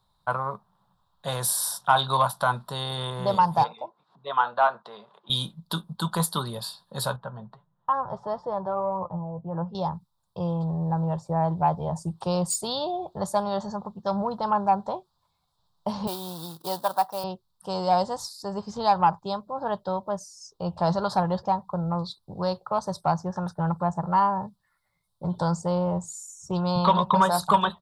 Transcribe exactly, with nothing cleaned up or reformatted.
Es algo bastante, ¿Demandante? eh, demandante. ¿Y tú tú qué estudias exactamente? Ah, estoy estudiando eh, biología en la Universidad del Valle, así que sí, esta universidad es un poquito muy demandante y, y es verdad que, que a veces es difícil armar tiempo, sobre todo pues eh, que a veces los horarios quedan con unos huecos, espacios en los que uno no puede hacer nada. Entonces, sí me, me ¿Cómo cómo cuesta es cómo bastante. es